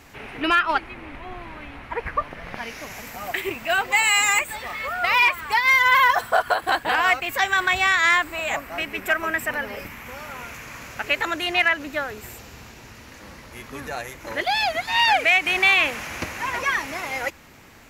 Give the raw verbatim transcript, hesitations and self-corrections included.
Lumaot. Ariko. Ariko. Go, Bes! Bes, go! Oh, Tisoy, mamaya, ah. Pipicture muna sa Ralby. Pakita mo din ni Ralby Joyce. Dito dyan, ito. Dali, dali! Be, din eh. Ayan, eh.